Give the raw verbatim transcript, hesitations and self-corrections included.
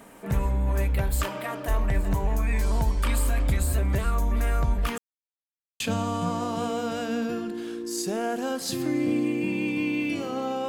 Ну и ко всем котам ревную. Киса, киса, мяу, мяу, киса. Child, set us free.